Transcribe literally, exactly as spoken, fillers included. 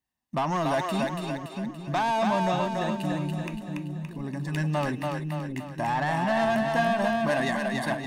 Vámonos de aquí, vámonos de aquí. Como la canción es Maverick. Bueno, ya, ya, ya.